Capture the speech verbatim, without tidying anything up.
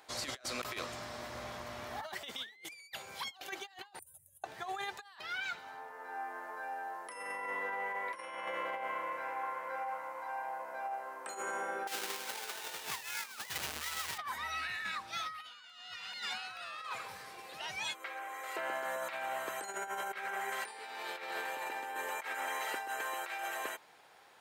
See you guys on the field. Up again, up, go in and back.